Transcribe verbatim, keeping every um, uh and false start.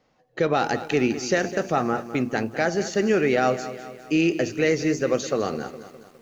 que va adquirir certa fama pintant cases senyorials i esglésies de Barcelona.